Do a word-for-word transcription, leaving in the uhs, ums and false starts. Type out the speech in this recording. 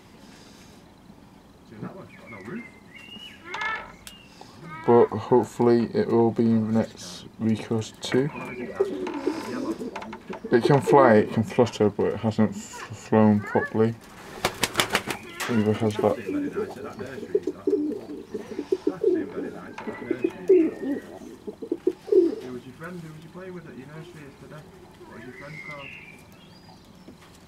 But hopefully it will be in the next week or two. It can fly, it can flutter, but it hasn't f flown properly. Either has that. Who was your friend? Who was you playing with at your nursery yesterday? What was your friend called?